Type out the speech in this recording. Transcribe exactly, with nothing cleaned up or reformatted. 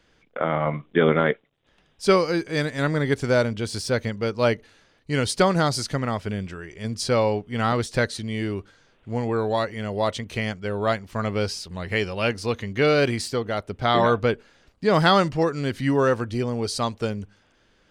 um, the other night. So, and, and I'm going to get to that in just a second, but like, you know, Stonehouse is coming off an injury. And so, you know, I was texting you when we were, you know, watching camp, they were right in front of us. I'm like, hey, the leg's looking good. He's still got the power. Yeah. But, you know, how important, if you were ever dealing with something